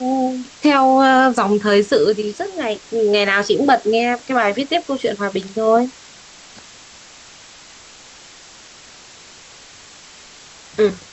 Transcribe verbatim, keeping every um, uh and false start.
Ừ, theo ờ, dòng thời sự thì rất ngày ngày nào chị cũng bật nghe cái bài viết tiếp câu chuyện hòa bình thôi. Ừ.